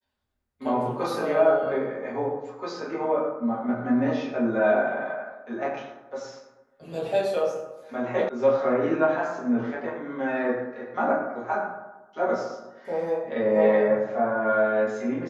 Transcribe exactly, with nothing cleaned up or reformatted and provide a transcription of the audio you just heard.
ما هو في القصة دي بقى ب... هو في القصة دي هو ما ما تمناش ال... الأكل بس. ملحقش اصلا. ملحق زخرائيل ده حس إن الخاتم ات- اتملك الحد اتلبس. تمام. اه. آه، فسليم